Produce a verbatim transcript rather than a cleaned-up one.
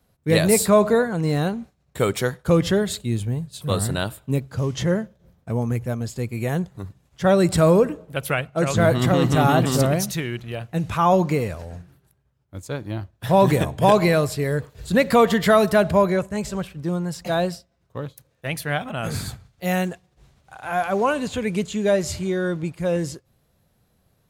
We had yes. Nick Coker on the end. Kocher. Kocher, excuse me. Sorry. Close enough. Nick Kocher. I won't make that mistake again. Charlie Toad. That's right. Oh, Charlie, Charlie Todd, sorry. It's Toad, yeah. And Paul Gale. That's it, yeah. Paul Gale. Paul Gale's here. So Nick Kocher, Charlie Todd, Paul Gale, thanks so much for doing this, guys. Of course. Thanks for having us. And I, I wanted to sort of get you guys here because